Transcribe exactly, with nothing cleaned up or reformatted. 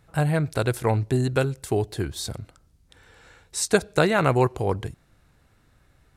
är hämtade från Bibel tvåtusen. Stötta gärna vår podd